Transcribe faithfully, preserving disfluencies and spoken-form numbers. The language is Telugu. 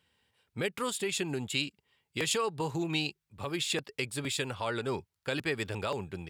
మెట్రో స్టేషన్ నుంచి యశోభహూమి భవిష్యత్ ఎగ్జిబిషన్ హాళ్లను కలిపే విధంగా ఉంటుంది.